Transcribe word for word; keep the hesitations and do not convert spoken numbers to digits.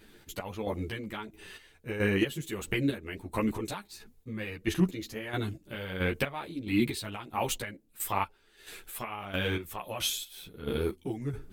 dagsordenen dengang. Jeg synes, det var spændende, at man kunne komme i kontakt med beslutningstagerne. Der var egentlig ikke så lang afstand fra, fra, fra os uh, unge